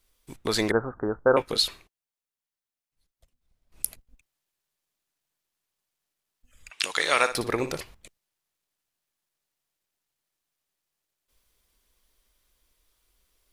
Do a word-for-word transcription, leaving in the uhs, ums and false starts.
los ingresos que yo espero, pues ok, ahora tu pregunta.